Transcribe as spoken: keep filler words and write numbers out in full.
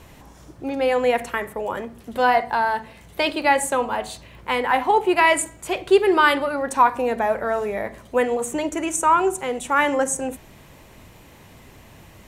We may only have time for one, but uh, thank you guys so much. And I hope you guys t keep in mind what we were talking about earlier when listening to these songs, and try and listen.